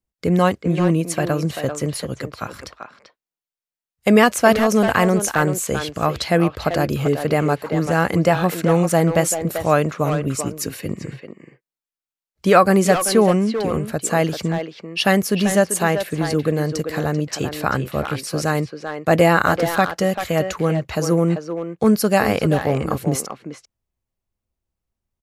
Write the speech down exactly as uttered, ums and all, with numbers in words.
dem neunten Juni zweitausendvierzehn, zurückgebracht. Im Jahr zweitausendeinundzwanzig braucht Harry Potter die Hilfe der MACUSA in der Hoffnung, seinen besten Freund Ron Weasley zu finden. Die Organisation, die Unverzeihlichen, scheint zu dieser Zeit für die sogenannte Kalamität verantwortlich zu sein, bei der Artefakte, Kreaturen, Personen und sogar Erinnerungen auf Mist